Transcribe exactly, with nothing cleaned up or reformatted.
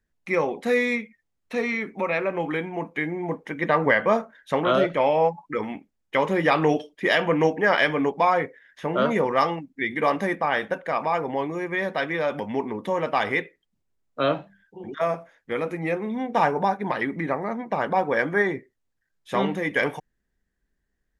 Kiểu thầy thầy bọn em là nộp lên một trên một cái trang web á, xong rồi thầy ờ cho được cho thời gian nộp thì em vẫn nộp nha, em vẫn nộp bài. Xong không ờ hiểu rằng đến cái đoạn thầy tải tất cả bài của mọi người về, tại vì là bấm một nút thôi là tải hết. ờ à, Vậy là tự nhiên không tải của ba cái máy bị đắng, không tải bài của em về, xong Ừ. thầy cho em